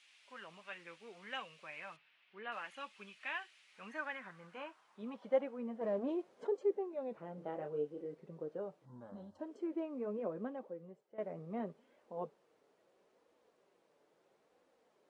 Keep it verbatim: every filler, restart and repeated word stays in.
그걸 넘어가려고 올라온 거예요. 올라와서 보니까 영사관에 갔는데 이미 기다리고 있는 사람이 천칠백 명에 달한다라고 얘기를 들은 거죠. 네. 이 천칠백 명이 얼마나 걸리는 숫자라면 어,